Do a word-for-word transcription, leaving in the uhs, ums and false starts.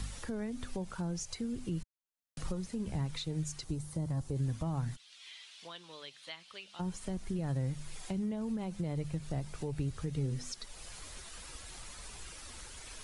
Current will cause two opposing actions to be set up in the bar. One will exactly offset the other, and no magnetic effect will be produced.